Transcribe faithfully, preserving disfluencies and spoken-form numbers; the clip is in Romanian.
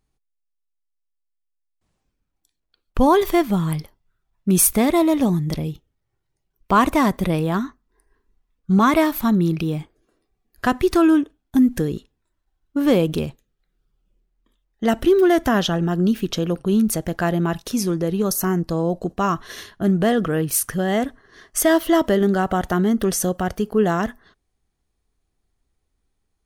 Paul Feval, Misterele Londrei. Partea a treia, Marea Familie. Capitolul unu. Veghe. La primul etaj al magnificei locuințe pe care marchizul de Rio Santo o ocupa în Belgrave Square, se afla pe lângă apartamentul său particular